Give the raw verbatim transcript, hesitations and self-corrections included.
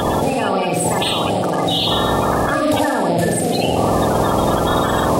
V O A Special English. I'm Carolyn Pacitti.